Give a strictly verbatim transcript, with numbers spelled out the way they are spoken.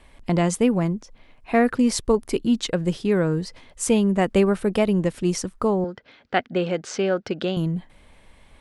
And as they went, Heracles spoke to each of the heroes, saying that they were forgetting the fleece of gold that they had sailed to gain.